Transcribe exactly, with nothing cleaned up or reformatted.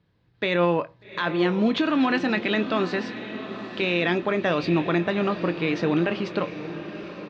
Pero había muchos rumores en aquel entonces que eran cuarenta y dos y no cuarenta y uno porque según el registro